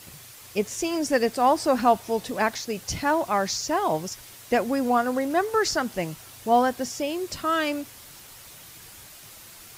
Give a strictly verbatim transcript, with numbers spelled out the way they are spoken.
it seems that it's also helpful to actually tell ourselves that we want to remember something, while at the same time